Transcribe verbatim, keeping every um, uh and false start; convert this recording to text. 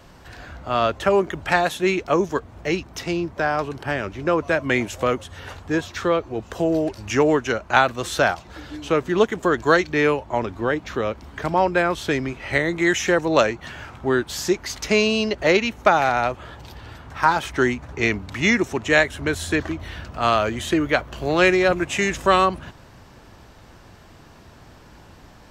Uh, towing capacity over eighteen thousand pounds. You know what that means, folks. This truck will pull Georgia out of the South. So if you're looking for a great deal on a great truck, come on down, see me, Hair and Gear Chevrolet. We're at sixteen eighty-five High Street in beautiful Jackson, Mississippi. Uh, you see we got plenty of them to choose from.